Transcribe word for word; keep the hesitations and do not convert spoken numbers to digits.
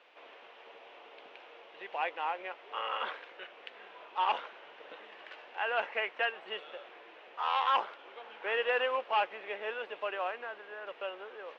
Die breite Nacken, ja. Au. Hallo, kan ikke tage det sidste. Au. Men det er det upraktiske helvede for de øjne, det er det der, der falder ned, jo.